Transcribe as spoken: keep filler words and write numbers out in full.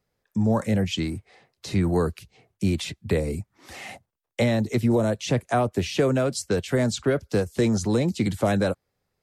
more energy to work each day. And if you want to check out the show notes, the transcript, uh, things linked, you can find that